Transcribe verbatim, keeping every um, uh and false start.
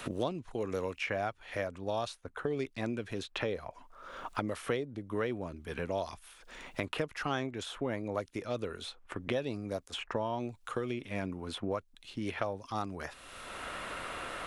One poor little chap had lost the curly end of his tail. I'm afraid the gray one bit it off, and kept trying to swing like the others, forgetting that the strong, curly end was what he held on with.